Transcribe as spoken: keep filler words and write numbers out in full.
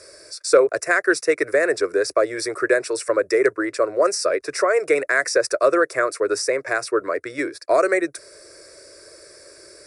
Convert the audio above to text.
So, attackers take advantage of this by using credentials from a data breach on one site to try and gain access to other accounts where the same password might be used. Automated